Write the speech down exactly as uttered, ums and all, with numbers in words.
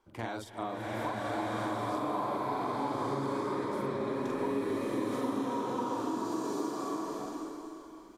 Cast of